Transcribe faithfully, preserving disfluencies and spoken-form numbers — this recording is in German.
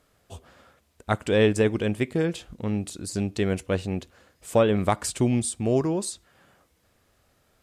aktuell sehr gut entwickelt und sind dementsprechend voll im Wachstumsmodus.